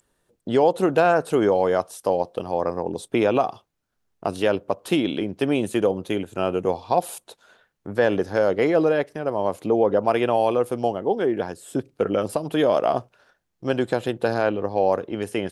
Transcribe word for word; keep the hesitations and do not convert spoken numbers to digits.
Jag tror, där tror jag ju att staten har en roll att spela. Att hjälpa till, inte minst i de tillfällen där du har haft väldigt höga elräkningar, där man har haft låga marginaler. För många gånger är det här superlönsamt att göra. Men du kanske inte heller har investerings